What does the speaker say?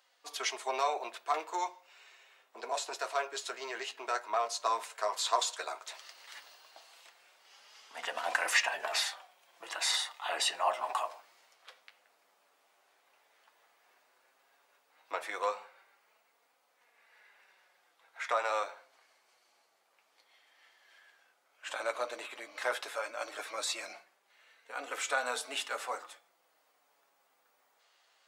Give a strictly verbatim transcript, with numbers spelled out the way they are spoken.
Zwischen Frohnau und Pankow. Und im Osten ist der Feind bis zur Linie Lichtenberg-Marsdorf-Karlshorst gelangt. Mit dem Angriff Steiners wird das alles in Ordnung kommen. Mein Führer, Steiner... Steiner konnte nicht genügend Kräfte für einen Angriff massieren. Der Angriff Steiner ist nicht erfolgt.